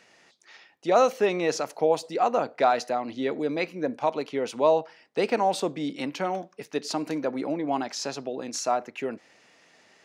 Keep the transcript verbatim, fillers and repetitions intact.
The other thing is, of course, the other guys down here, we're making them public here as well. They can also be internal if it's something that we only want accessible inside the current.